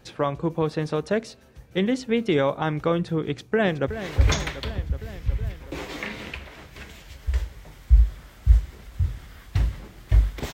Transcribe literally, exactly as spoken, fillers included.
from Kupo SensorTech. In this video, I'm going to explain the